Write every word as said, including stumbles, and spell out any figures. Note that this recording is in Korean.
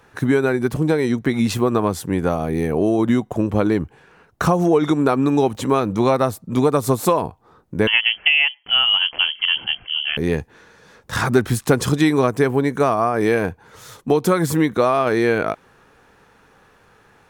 급여 날인데 통장에 육백이십 원 남았습니다. 예, 오육공팔 님. 카후 월급 남는 거 없지만 누가 다 누가 다 썼어? 네. 예. 다들 비슷한 처지인 것 같아요. 보니까 예. 뭐 어떡하겠습니까? 예.